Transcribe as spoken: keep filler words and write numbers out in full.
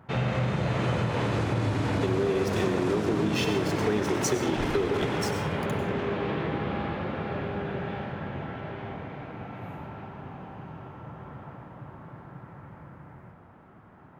and raised in the Novaliches Quezon City, Philippines.